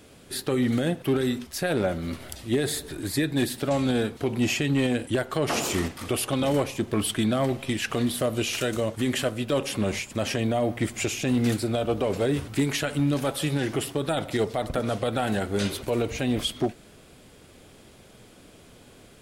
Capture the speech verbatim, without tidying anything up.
stoimy, której celem jest z jednej strony podniesienie jakości, doskonałości polskiej nauki, szkolnictwa wyższego, większa widoczność naszej nauki w przestrzeni międzynarodowej, większa innowacyjność gospodarki oparta na badaniach, więc polepszenie współpracy